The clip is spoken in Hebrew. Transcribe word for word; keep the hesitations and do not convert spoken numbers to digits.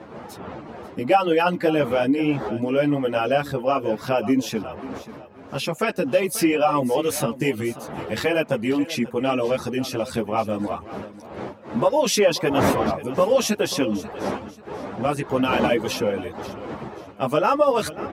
הגענו ינקלה ואני ומולנו מנהלי החברה ועורכי הדין שלה. השופטת די צעירה ומאוד אסרטיבית החלה את הדיון כשהיא פונה לעורך הדין של החברה ואמרה, ברור שיש כאן הפרה וברור שתשלמו. ואז היא פונה אליי ושואלת, אבל למה עורך